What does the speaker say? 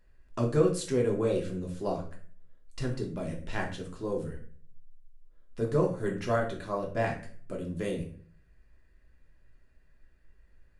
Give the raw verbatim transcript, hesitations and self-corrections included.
A goat strayed away from the flock, tempted by a patch of clover. The goatherd tried to call it back, but in vain.